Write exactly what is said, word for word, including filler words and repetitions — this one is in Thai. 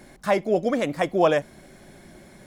ใครกลัวกูไม่เห็นใครกลัวเลย